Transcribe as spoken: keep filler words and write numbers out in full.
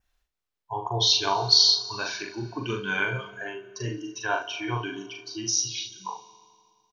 En conscience, on a fait beaucoup d'honneur à une telle littérature de l'étudier si finement.